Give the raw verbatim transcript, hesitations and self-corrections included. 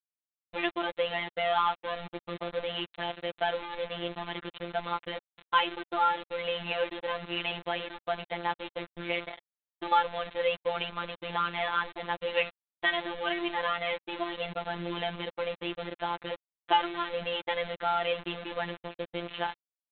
குழந்தைகள் பெறாமல் முழுவதையை சார்ந்த கருவறையின் அவருக்கு சொந்தமாக ஐம்பத்தி ஆறு புள்ளி ஏழு கிராம் வீணை பயிர் பதித்த நகைகள் உள்ளன. சுமார் ஒன்றரை கோடி மதிப்பிலான அந்த நகைகள் தனது உறவினரான சிவா என்பவர் மூலம் விற்பனை செய்வதற்காக கருணாநிதி தனது காரில் திண்டிவனம் கொண்டு சென்றார்.